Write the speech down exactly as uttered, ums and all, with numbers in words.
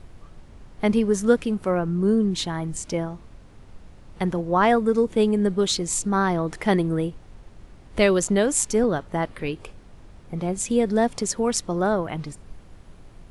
And he was looking for a moonshine still. And the wild little thing in the bushes smiled cunningly. There was no still up that creek, and as he had left his horse below and his